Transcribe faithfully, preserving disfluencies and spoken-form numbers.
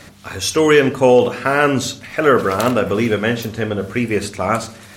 a historian called Hans Hillerbrand. I believe I mentioned him in a previous class.